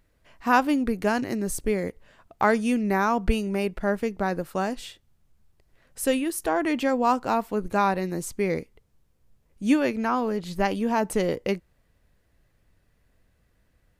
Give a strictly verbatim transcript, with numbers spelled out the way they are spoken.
Having begun in the Spirit, are you now being made perfect by the flesh? So you started your walk off with God in the Spirit. You acknowledged that you had to